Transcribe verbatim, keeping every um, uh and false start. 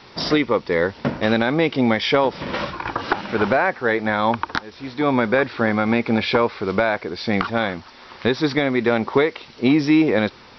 sleep up there, and then I'm making my shelf for the back right now. As he's doing my bed frame, I'm making the shelf for the back at the same time. This is going to be done quick, easy, and it's